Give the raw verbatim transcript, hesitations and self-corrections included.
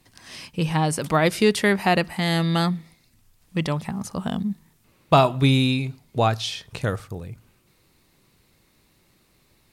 He has a bright future ahead of him. We don't cancel him. But we watch carefully.